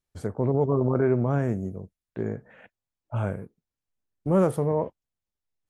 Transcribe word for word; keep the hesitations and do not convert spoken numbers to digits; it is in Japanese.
ですね。子供が生まれる前に乗って、はい。まだその